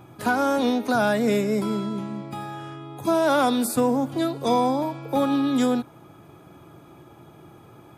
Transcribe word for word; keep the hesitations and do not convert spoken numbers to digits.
ทางไกลความสุขยังอบอุ่นอยู่